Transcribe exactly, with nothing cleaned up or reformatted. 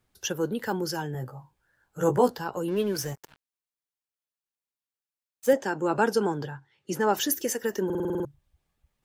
przewodnika muzealnego, robota o imieniu Zeta. Zeta była bardzo mądra i znała wszystkie sekrety muzeum.